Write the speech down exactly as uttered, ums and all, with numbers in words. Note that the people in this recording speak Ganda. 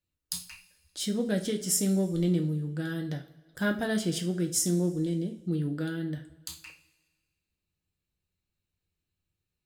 Kibuga ki ekisinga obunene mu Uganda? Kampala kye kibuga ekisinga obunene mu Uganda.